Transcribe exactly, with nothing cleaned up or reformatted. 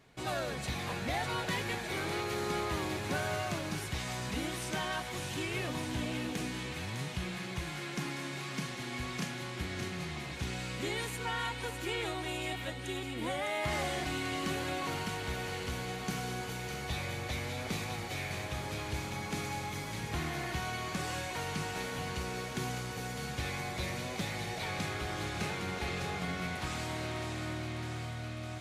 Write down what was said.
Kill me if I didn't have you.